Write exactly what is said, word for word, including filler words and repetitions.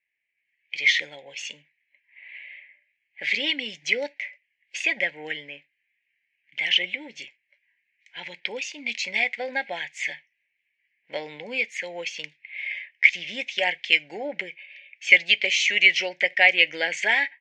— решила осень. Время идет, все довольны, даже люди. А вот осень начинает волноваться. Волнуется осень, кривит яркие губы, сердито щурит желто-карие глаза,